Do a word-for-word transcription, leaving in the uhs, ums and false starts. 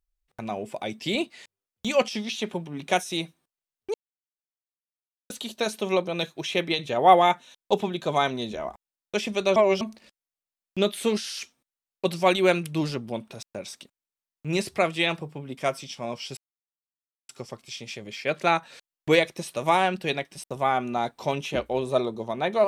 kanałów I T i oczywiście po publikacji wszystkich testów robionych u siebie działała, opublikowałem, nie działa. To się wydarzyło, że no cóż, odwaliłem duży błąd testerski. Nie sprawdziłem po publikacji, czy ono wszystko faktycznie się wyświetla, bo jak testowałem, to jednak testowałem na koncie zalogowanego